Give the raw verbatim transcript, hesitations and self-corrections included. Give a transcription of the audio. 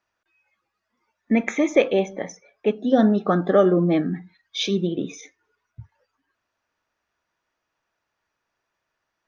Necese estas, ke tion mi kontrolu mem, ŝi diris.